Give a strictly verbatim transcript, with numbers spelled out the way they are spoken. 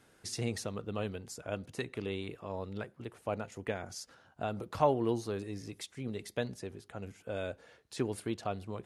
Seeing some at the moment, um, particularly on liquefied natural gas. Um, but coal also is extremely expensive. It's kind of uh, two or three times more